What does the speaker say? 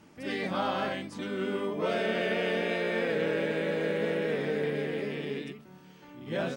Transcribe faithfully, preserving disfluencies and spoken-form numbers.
behind to wait. Yes,